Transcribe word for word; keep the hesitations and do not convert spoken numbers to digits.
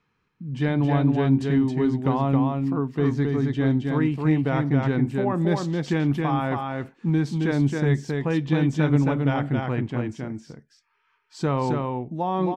Gen one, Gen two was gone for basically Gen three, came back in Gen four, missed Gen five, missed Gen six, played Gen seven, went back and played Gen six. So long